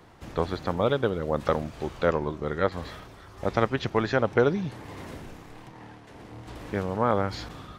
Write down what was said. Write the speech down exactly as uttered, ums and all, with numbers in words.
Entonces esta madre debe de aguantar un putero los vergazos. Hasta la pinche policía la perdí. Qué mamadas.